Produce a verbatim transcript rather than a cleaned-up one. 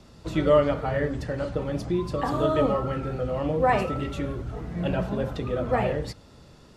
So you're going up higher, we turn up the wind speed, so it's oh. a little bit more wind than the normal, right. just to get you enough lift to get up right. higher.